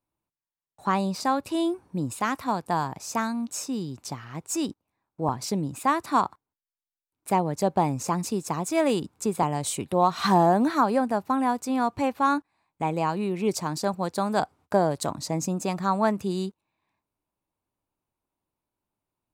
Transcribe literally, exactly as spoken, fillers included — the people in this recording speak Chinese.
欢迎收听米萨头的香气杂记，我是米萨头。在我这本香气杂记里，记载了许多很好用的芳疗精油配方，来疗愈日常生活中的各种身心健康问题。